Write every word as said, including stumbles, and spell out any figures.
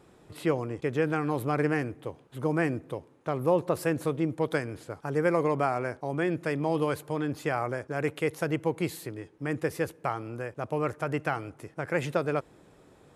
che generano smarrimento, sgomento, talvolta senso di impotenza. A livello globale aumenta in modo esponenziale la ricchezza di pochissimi, mentre si espande la povertà di tanti. La crescita della